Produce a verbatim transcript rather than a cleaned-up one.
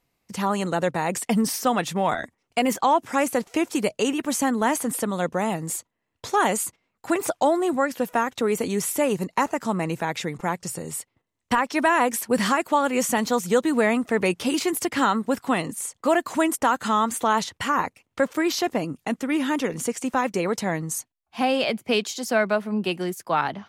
Italian leather bags, and so much more. And is all priced at fifty to eighty percent less than similar brands. Plus, Quince only works with factories that use safe and ethical manufacturing practices. Pack your bags with high-quality essentials you'll be wearing for vacations to come with Quince. Go to quince.com slash pack for free shipping and three hundred sixty-five day returns. Hey, it's Paige DeSorbo from Giggly Squad.